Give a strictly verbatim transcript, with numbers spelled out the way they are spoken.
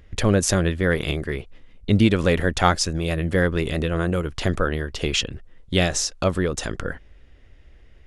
Her tone had sounded very angry. Indeed, of late, her talks with me had invariably ended on a note of temper and irritation. Yes, of real temper.